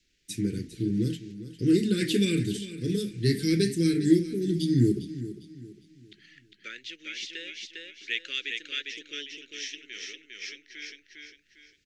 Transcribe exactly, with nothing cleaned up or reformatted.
veren kurumlar. Ama illaki vardır. Ama rekabet var mı yok mu onu bilmiyorum. Bence bu işte, işte rekabetin ben çok olduğunu düşünmüyorum. Çünkü